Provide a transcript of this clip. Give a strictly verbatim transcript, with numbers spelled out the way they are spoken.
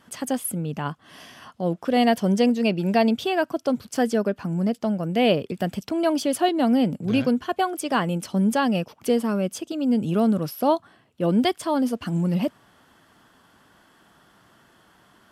찾았습니다. 어, 우크라이나 전쟁 중에 민간인 피해가 컸던 부차 지역을 방문했던 건데 일단 대통령실 설명은 우리 군 네. 파병지가 아닌 전장의 국제사회 책임 있는 일원으로서 연대 차원에서 방문을 했